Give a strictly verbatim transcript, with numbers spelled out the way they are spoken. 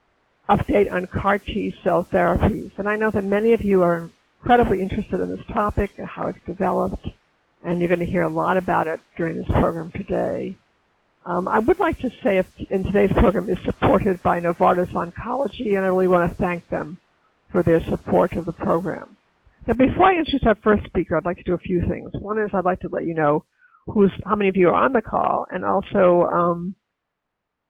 update on C A R T cell therapies. And I know that many of you are incredibly interested in this topic and how it's developed, and you're going to hear a lot about it during this program today. Um, I would like to say if in today's program is supported by Novartis Oncology, and I really want to thank them for their support of the program. Now, before I introduce our first speaker, I'd like to do a few things. One is I'd like to let you know who's, how many of you are on the call, and also um,